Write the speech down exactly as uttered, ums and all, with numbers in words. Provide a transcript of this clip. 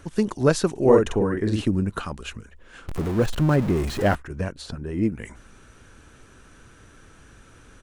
will think less of oratory as a human accomplishment for the rest of my days after that Sunday evening.